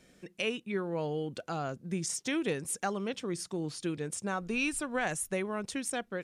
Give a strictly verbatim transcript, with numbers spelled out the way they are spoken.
An eight-year-old, uh, these students, elementary school students. Now, these arrests, they were on two separate